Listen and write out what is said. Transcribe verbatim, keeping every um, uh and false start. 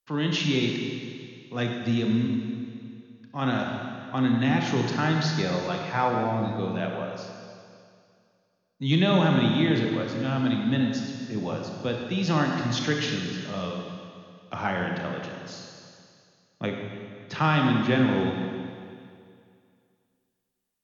differentiate like the um, on a on a natural time scale, like how long ago that was. You know how many years it was, you know how many minutes it was, but these aren't constrictions of a higher intelligence. Like time in general